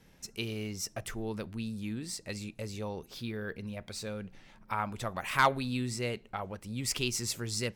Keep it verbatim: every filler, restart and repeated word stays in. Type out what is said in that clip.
is a tool that we use, as you as you'll hear in the episode. Um, we talk about how we use it, uh, what the use case is for Zip